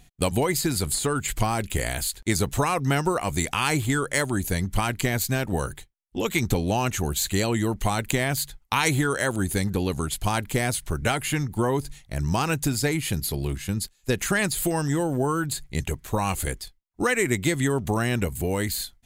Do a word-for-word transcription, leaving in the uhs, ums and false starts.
The Voices of Search podcast is a proud member of the I Hear Everything podcast network. Looking to launch or scale your podcast? I Hear Everything delivers podcast production, growth, and monetization solutions that transform your words into profit. Ready to give your brand a voice?